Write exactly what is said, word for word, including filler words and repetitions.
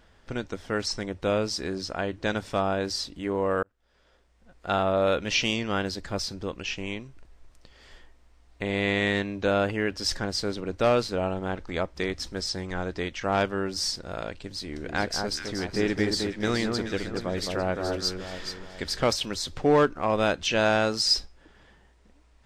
Open it, the first thing it does is identifies your uh, machine. Mine is a custom built machine. And uh, here it just kind of says what it does. It automatically updates missing, out-of-date drivers, uh, gives you access, access to a database of millions of different device drivers, gives customer support, all that jazz.